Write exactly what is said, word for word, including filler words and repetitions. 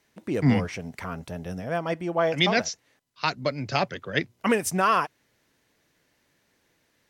be abortion hmm. content in there. That might be why it's I mean, that's it. hot button topic, right? I mean, it's not.